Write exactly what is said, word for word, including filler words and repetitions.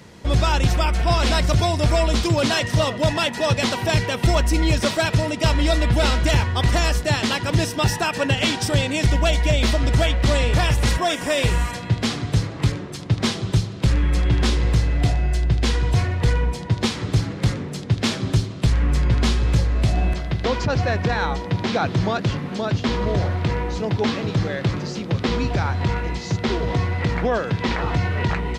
My body's rock hard like a boulder rolling through a nightclub. One might bug at the fact that fourteen years of rap only got me underground dap. I'm past that, like I missed my stop on the A train. Here's the weight gain from the great brain, past the spray paint. Don't touch that dial. We got much, much more. So don't go anywhere to see what we got in store. Word.